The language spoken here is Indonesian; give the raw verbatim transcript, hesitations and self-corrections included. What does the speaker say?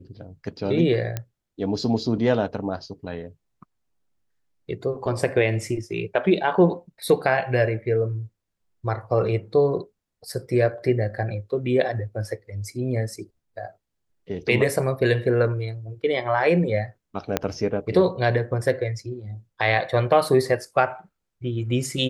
bilang. Kecuali Iya, ya musuh-musuh dia lah termasuk lah ya. itu konsekuensi sih. Tapi aku suka dari film Marvel itu setiap tindakan itu dia ada konsekuensinya sih, Kak. Ya, itu Beda mak- sama film-film yang mungkin yang lain ya, makna tersirat itu ya. nggak ada konsekuensinya. Kayak contoh Suicide Squad di D C.